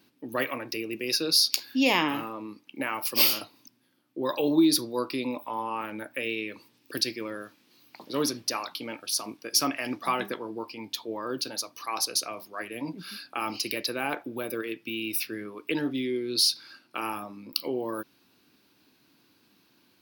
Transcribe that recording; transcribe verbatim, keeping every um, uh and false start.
write on a daily basis. Yeah. Um, now, from a, we're always working on a particular, there's always a document or some, some end product mm-hmm. that we're working towards, and it's a process of writing mm-hmm. um, to get to that, whether it be through interviews um, or